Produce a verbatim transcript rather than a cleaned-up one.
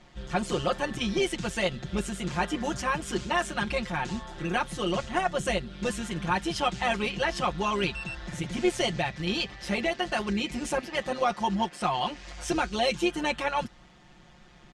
ทั้งส่วนลดทันที ยี่สิบเปอร์เซ็นต์ เมื่อซื้อสินค้าที่บูธช้างศึกหน้าสนามแข่งขันหรือรับส่วนลด ห้าเปอร์เซ็นต์ เมื่อซื้อสินค้าที่ช็อปแอริและช็อปวอริกสิทธิพิเศษแบบนี้ใช้ได้ตั้งแต่วันนี้ถึงสามสิบเอ็ดธันวาคมหกสิบสองสมัครเลยที่ธนาคารออม